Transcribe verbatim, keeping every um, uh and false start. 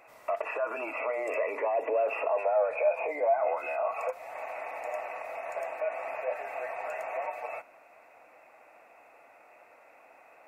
seventy-threes and God Bless America. Figure that one out.